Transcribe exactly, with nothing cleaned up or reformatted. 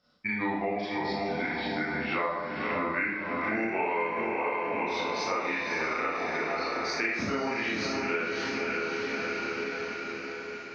innovant sur ce qui existait déjà développé pour, euh, pour s'installer la compétence. C'était extrêmement difficile.